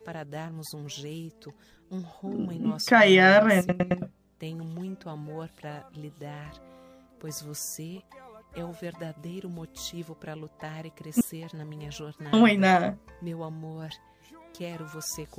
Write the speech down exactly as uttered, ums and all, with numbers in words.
para darmos um jeito, um rumo em nosso romance. Tenho muito amor para lhe dar, pois você é o verdadeiro motivo para lutar e crescer na minha jornada. Meu amor, quero você comigo.